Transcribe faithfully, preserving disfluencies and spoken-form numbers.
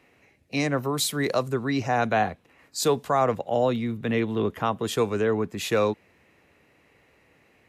anniversary of the Rehab Act. So proud of all you've been able to accomplish over there with the show.